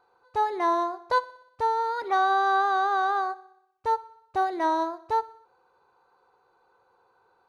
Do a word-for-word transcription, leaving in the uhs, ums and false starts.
哆啦哆哆啦哆哆啦哆。